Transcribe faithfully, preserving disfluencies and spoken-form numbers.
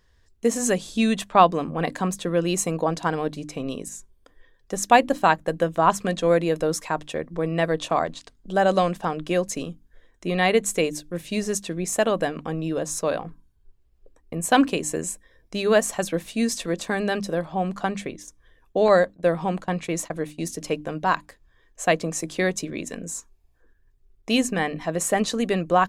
This is a huge problem when it comes to releasing Guantanamo detainees. Despite the fact that the vast majority of those captured were never charged, let alone found guilty, the United States refuses to resettle them on U S soil. In some cases, the U S has refused to return them to their home countries, or their home countries have refused to take them back, citing security reasons. These men have essentially been blackmailed